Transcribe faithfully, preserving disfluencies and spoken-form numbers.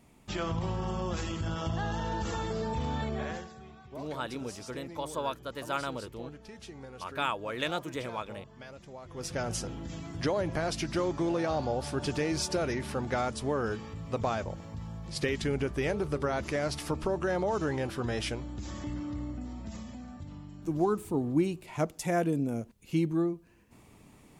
तूं हालीं म्हजे कडेन कसो वागता तें जाणा मरे तूं? म्हाका आवडलें ना तुजें हें वागणें. Wisconsin. Join Pastor Joe Guglielmo for today's study from God's Word, the Bible. Stay tuned at the end of the broadcast for program ordering information. The word for weak, heptad in the Hebrew,